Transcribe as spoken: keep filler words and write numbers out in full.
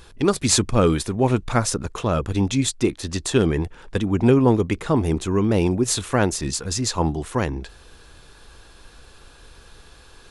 It must be supposed that what had passed at the club had induced Dick to determine that it would no longer become him to remain with Sir Francis as his humble friend.